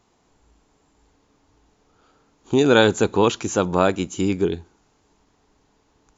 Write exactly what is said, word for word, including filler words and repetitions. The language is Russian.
мне нравятся кошки собаки тигры